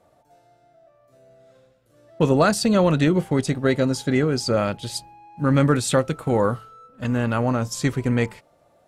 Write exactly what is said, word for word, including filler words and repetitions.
Well, the last thing I want to do before we take a break on this video is uh, just remember to start the core, and then I want to see if we can make